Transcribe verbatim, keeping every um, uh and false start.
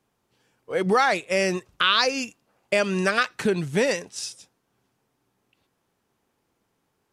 Right. And I am not convinced